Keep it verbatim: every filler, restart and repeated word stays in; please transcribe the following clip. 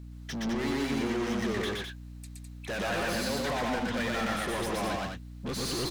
really, really good. That I have no problem playing on our fourth line. Let's, let's